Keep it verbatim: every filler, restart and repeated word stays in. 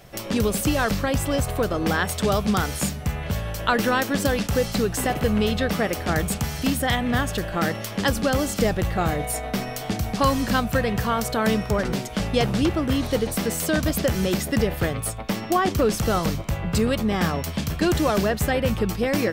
You will see our price list for the last twelve months. Our drivers are equipped to accept the major credit cards, Visa and MasterCard, as well as debit cards. Home comfort and cost are important, yet we believe that it's the service that makes the difference. Why postpone? Do it now. Go to our website and compare your